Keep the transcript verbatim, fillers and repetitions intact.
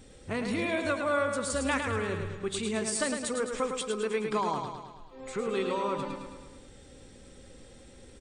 And hear the words of Sennacherib, which he has sent to reproach the living God. Truly, Lord,